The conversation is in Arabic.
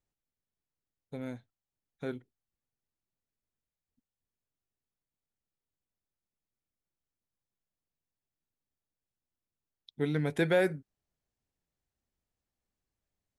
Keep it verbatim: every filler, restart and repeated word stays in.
تمام. حلو. كل ما تبعد.